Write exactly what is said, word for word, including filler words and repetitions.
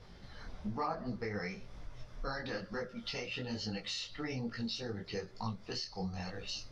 Roddenberry earned a reputation as an extreme conservative on fiscal matters.